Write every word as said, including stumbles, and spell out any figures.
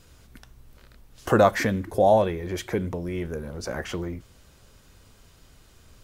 production quality. I just couldn't believe that it was actually